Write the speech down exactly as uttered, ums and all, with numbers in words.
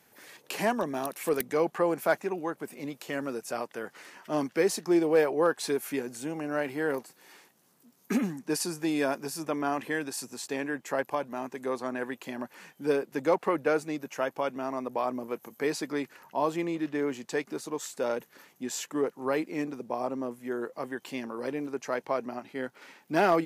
camera mount for the GoPro. In fact, it'll work with any camera that's out there. Um, basically, the way it works, if you zoom in right here, this is the uh, this is the mount here. This is the standard tripod mount that goes on every camera. The the GoPro does need the tripod mount on the bottom of it, but basically, all you need to do is you take this little stud, you screw it right into the bottom of your of your camera, right into the tripod mount here. Now